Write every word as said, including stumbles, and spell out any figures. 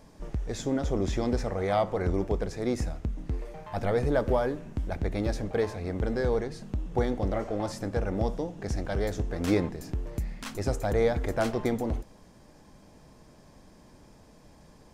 Es una solución desarrollada por el Grupo Terceriza, a través de la cual las pequeñas empresas y emprendedores pueden contar con un asistente remoto que se encargue de sus pendientes, esas tareas que tanto tiempo nos